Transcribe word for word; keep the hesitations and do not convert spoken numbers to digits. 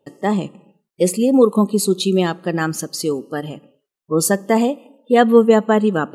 सकता है, इसलिए मूर्खों की सूची में आपका नाम सबसे ऊपर है। हो सकता है कि अब वो व्यापारी वापस